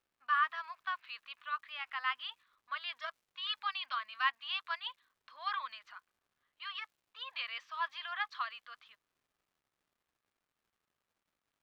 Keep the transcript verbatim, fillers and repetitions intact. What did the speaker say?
बाधामुक्त फिर्ती प्रक्रियाका लागि मैले जति पनि धन्यवाद दिए पनि थोर हुनेछ। यो यति धेरै सजिलो र छरितो थियो।